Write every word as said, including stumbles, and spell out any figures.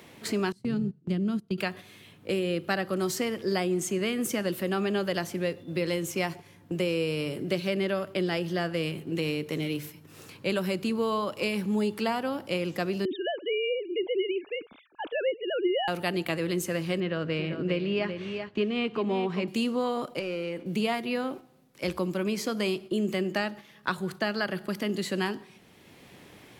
aproximación diagnóstica eh, para conocer la incidencia del fenómeno de las violencias de, de género en la isla de, de Tenerife. El objetivo es muy claro. El Cabildo de Tenerife, a través de la Unidad Orgánica de Violencia de Género de, de, de I A, tiene como objetivo eh, diario el compromiso de intentar ajustar la respuesta institucional